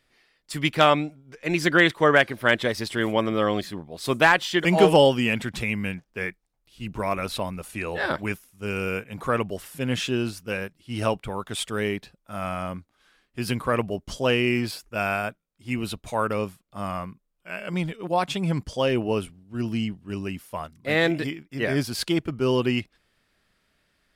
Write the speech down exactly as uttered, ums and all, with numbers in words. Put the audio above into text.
to become, and he's the greatest quarterback in franchise history and won them their only Super Bowl. So that should think all, of all the entertainment that he brought us on the field yeah. with the incredible finishes that he helped orchestrate, um, his incredible plays that he was a part of. Um, I mean, watching him play was really, really fun. Like, and he, yeah. his escapability.